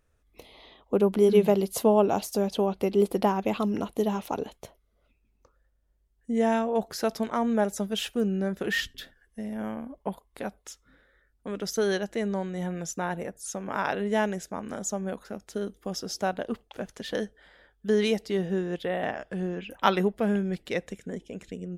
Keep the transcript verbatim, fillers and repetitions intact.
Och då blir det ju väldigt svårlöst, och jag tror att det är lite där vi har hamnat i det här fallet. Ja, och också att hon anmäls som försvunnen först. Ja, och att om vi då säger att det är någon i hennes närhet som är gärningsmannen, som vi också har tid på sig att städa upp efter sig. Vi vet ju hur, hur allihopa hur mycket tekniken kring